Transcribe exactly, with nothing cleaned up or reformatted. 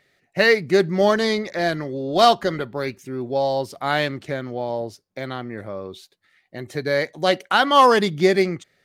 Hey, good morning and welcome to Breakthrough Walls. I am Ken Walls and I'm your host. And today, like I'm already getting